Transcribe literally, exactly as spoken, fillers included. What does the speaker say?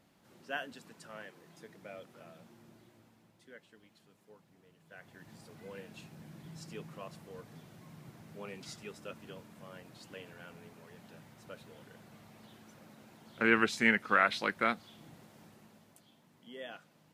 That and just the time. It took about uh, two extra weeks for the fork to be manufactured. Just a one inch steel cross fork. One inch steel stuff you don't find just laying around anymore. You have to special order it. Have you ever seen a crash like that? Yeah.